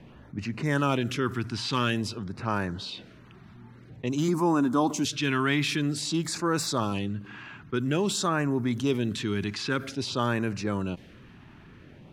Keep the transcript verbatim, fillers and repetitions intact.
but you cannot interpret the signs of the times. An evil and adulterous generation seeks for a sign, but no sign will be given to it except the sign of Jonah.